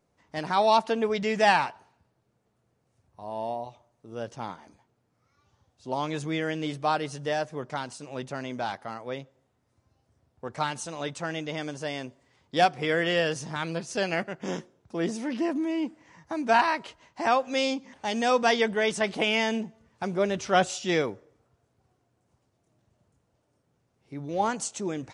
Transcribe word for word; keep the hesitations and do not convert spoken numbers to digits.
And how often do we do that? All the time. As long as we are in these bodies of death, we're constantly turning back, aren't we? We're constantly turning to Him and saying, yep, here it is. I'm the sinner. Please forgive me. I'm back. Help me. I know by your grace I can. I'm going to trust you. He wants to empower